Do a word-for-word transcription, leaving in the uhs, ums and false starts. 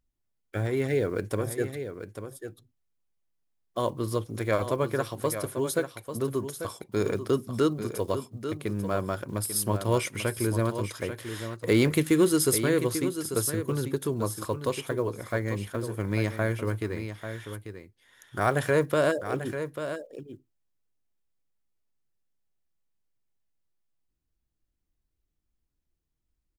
فهي هي انت بس فهي هي انت بس اه بالظبط، انت كده اه يعتبر كده بالظبط، انت كده حفظت يعتبر كده فلوسك حفظت ضد التضخم، فلوسك ضد ضد ضد التضخم، التضخم، ضد لكن ما ما التضخم، ما لكن ما ما استثمرتهاش ما بشكل زي ما انت استثمرتهاش متخيل. بشكل زي ما انت آه، متخيل. يمكن في جزء استثماري يمكن في جزء بسيط بس استثماري بيكون بسيط نسبته ما بس يكون تتخطاش نسبته ما حاجة حاجة يعني تتخطاش حاجة خمسة في المية، حاجة يعني حاجة شبه كده يعني. خمسة في المية، حاجة شبه كده يعني. على خلاف بقى على ال... خلاف بقى ال...